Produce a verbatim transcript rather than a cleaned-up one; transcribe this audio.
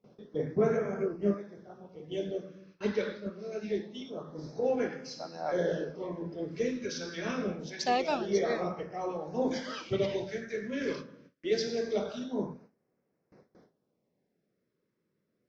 Después de las reuniones que estamos teniendo, hay que hacer una nueva directiva con jóvenes, eh, con, con gente saneada, no sé si ahí habrá pecado o no, pero con gente nueva. Y eso le plaquimos.